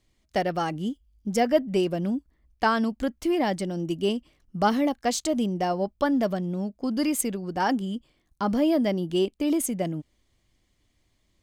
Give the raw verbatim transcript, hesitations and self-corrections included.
ತರವಾಗಿ ಜಗದ್ದೇವನು ತಾನು ಪೃಥ್ವಿರಾಜನೊಂದಿಗೆ ಬಹಳ ಕಷ್ಟದಿಂದ ಒಪ್ಪಂದವನ್ನು ಕುದುರಿಸಿರುವುದಾಗಿ ಅಭಯದನಿಗೆ ತಿಳಿಸಿದನು.